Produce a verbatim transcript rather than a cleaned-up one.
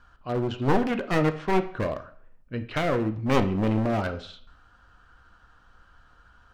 I was loaded on a freight car and carried many, many miles.